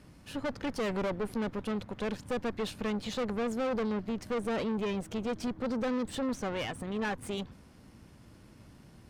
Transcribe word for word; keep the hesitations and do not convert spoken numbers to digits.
Przy odkryciach grobów na początku czerwca papież Franciszek wezwał do modlitwy za indyjskie dzieci poddane przymusowej asymilacji.